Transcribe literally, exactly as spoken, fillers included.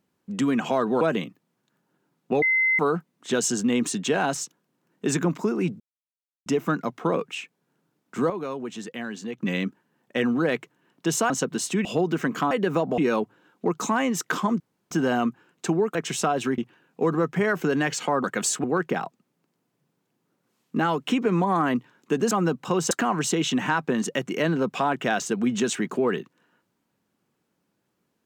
doing hard work wedding. Well, just as name suggests, is a completely different approach. Drogo, which is Aaron's nickname, and Rick decide to set up the studio, a whole different kind of develop studio where clients come to them to work exercise or to prepare for the next hard work of workout. Now, keep in mind that this on the post conversation happens at the end of the podcast that we just recorded.